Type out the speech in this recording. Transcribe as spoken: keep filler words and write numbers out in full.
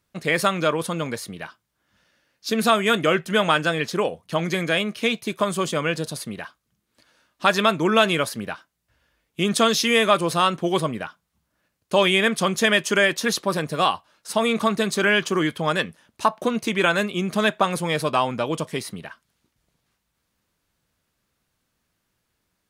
대상자로 선정됐습니다. 심사위원 열두 명 만장일치로 경쟁자인 케이티 컨소시엄을 제쳤습니다. 하지만 논란이 일었습니다. 인천시의회가 조사한 보고서입니다. 더 이엔엠 전체 매출의 칠십 퍼센트가 성인 컨텐츠를 주로 유통하는 팝콘티비라는 인터넷 방송에서 나온다고 적혀 있습니다.